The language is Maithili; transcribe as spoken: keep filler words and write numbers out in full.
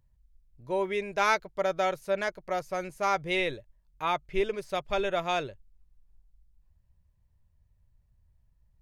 गोविन्दाक प्रदर्शनक प्रशंसा भेल आ फिल्म सफल रहल।